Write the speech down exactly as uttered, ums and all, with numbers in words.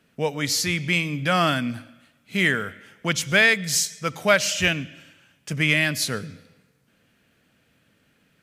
what we see being done here, which begs the question to be answered.